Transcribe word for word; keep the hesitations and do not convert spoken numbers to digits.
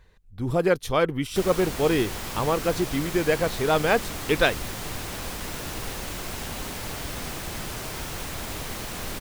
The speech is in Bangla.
দু'হাজার ছয়ের বিশ্বকাপের পরে আমার কাছে টিভিতে দেখা সেরা ম্যাচ এটাই।